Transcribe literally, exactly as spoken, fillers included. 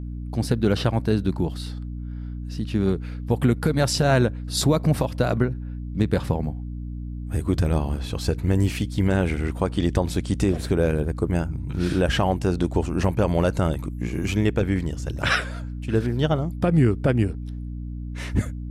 concept de la charentaise de course, si tu veux, pour que le commercial soit confortable mais performant. Bah écoute, alors sur cette magnifique image, je crois qu'il est temps de se quitter parce que la, la, la, la, la charentaise de course, j'en perds mon latin. Écoute, je, je ne l'ai pas vu venir celle-là. Tu l'as vu venir, Alain ? Pas mieux, pas mieux.